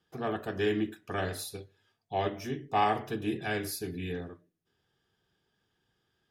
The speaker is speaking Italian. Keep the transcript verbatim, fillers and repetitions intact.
tra l'Academic Press, oggi parte di Elsevier.